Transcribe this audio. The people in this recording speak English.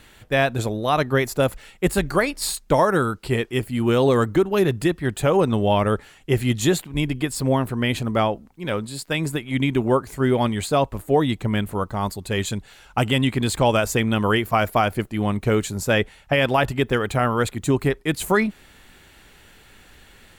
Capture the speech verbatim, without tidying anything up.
that. There's a lot of great stuff. It's a great starter kit, if you will, or a good way to dip your toe in the water if you just need to get some more information about, you know, just things that you need to work through on yourself before you come in for a consultation. Again, you can just call that same number, eight five five, five one, coach, and say, hey, I'd like to get their Retirement Rescue Toolkit. It's free.